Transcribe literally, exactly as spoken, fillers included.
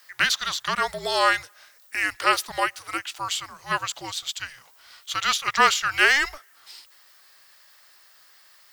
You basically just go down the line and pass the mic to the next person or whoever's closest to you. So just address your name,